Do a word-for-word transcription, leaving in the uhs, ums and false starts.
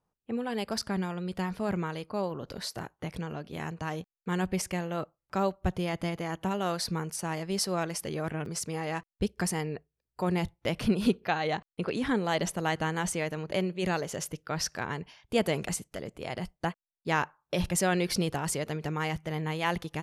Ja mulla ei koskaan ollut mitään formaalia koulutusta teknologiaan, tai mä oon opiskellut kauppatieteitä ja talousmantsaa ja visuaalista journalismia ja pikkasen konetekniikkaa ja niin kuin ihan laidasta laitaan asioita, mutta en virallisesti koskaan tietojenkäsittelytiedettä. Ja ehkä se on yksi niitä asioita, mitä mä ajattelen näin jälkikäteen,